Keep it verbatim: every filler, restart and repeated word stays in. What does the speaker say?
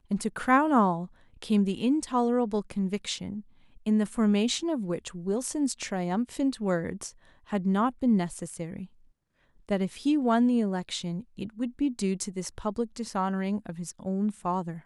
And to crown all came the intolerable conviction, in the formation of which Wilson's triumphant words had not been necessary, that if he won the election it would be due to this public dishonoring of his own father.